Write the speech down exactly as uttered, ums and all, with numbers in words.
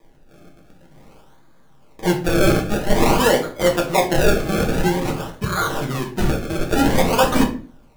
Этот вопрос